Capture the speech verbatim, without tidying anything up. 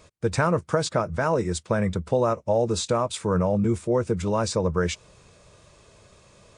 The town of Prescott Valley is planning to pull out all the stops for an all-new fourth of July celebration.